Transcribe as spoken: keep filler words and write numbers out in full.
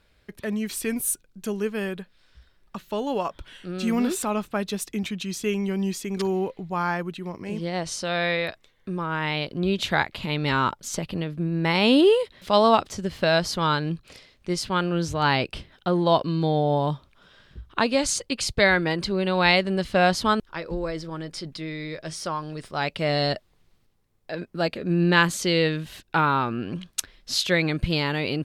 And you've since delivered a follow-up. Mm-hmm. Do you want to start off by just introducing your new single, Why Would You Want Me? Yeah, so my new track came out second of May. Follow-up to the first one. This one was like a lot more, I guess, experimental in a way than the first one. I always wanted to do a song with like a, a like a massive um, string and piano in